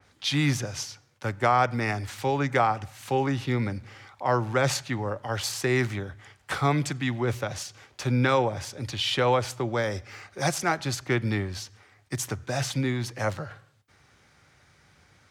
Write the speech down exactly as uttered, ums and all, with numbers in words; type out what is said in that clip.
Jesus, the God-man, fully God, fully human, our rescuer, our savior, come to be with us, to know us, and to show us the way. That's not just good news. It's the best news ever.